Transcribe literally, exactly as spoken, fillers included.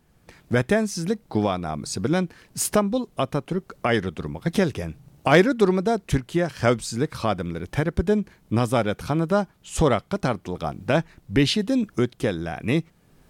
Vatansizlik guvohnomasi bilan İstanbul Atatürk aerodromiga kelgan. Aerodromida Türkiye xavfsizlik xodimlari tarafidan nazoratxonada so'roqqa tortilganda beshidan o'tganlarni